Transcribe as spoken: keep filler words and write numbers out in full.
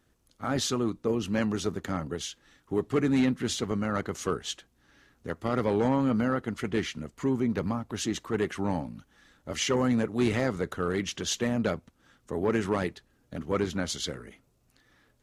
I salute those members of the Congress who are putting the interests of America first. They're part of a long American tradition of proving democracy's critics wrong, of showing that we have the courage to stand up for what is right and what is necessary.